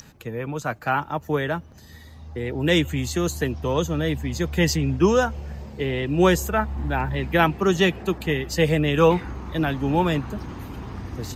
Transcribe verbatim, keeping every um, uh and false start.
que vemos acá afuera, eh, un edificio ostentoso, un edificio que sin duda eh, muestra la, el gran proyecto que se generó en algún momento. Pues